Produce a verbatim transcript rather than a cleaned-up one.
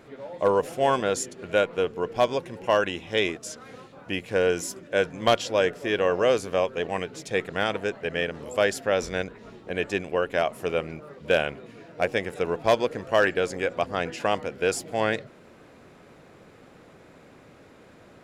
a reformist that the Republican Party hates because, much like Theodore Roosevelt, they wanted to take him out of it. They made him a vice president, and it didn't work out for them then. I think if the Republican Party doesn't get behind Trump at this point,